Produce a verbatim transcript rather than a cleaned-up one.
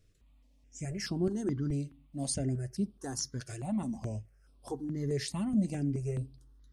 یعنی شما نمیدونی؟ ناسلامتی دست به قلمم ها. خب نوشتن رو میگم دیگه.